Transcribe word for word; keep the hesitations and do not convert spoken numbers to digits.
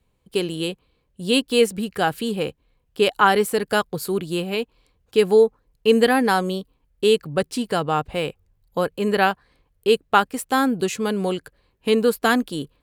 کے لیے یہ کیس بھی کافی ہے کہ آریسر کا قصور یہ ہے کہ وہ اندرا نامی ایک بچی کا باپ ہے اور اندرا ایک پاکستان دشمن ملک ہندوستان کی